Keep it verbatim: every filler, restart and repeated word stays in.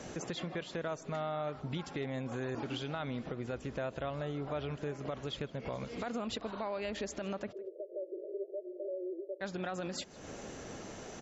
Jesteśmy pierwszy raz na bitwie między drużynami improwizacji teatralnej i uważam, że to jest bardzo świetny pomysł. Bardzo nam się podobało, ja już jestem na takim... Każdym razem jest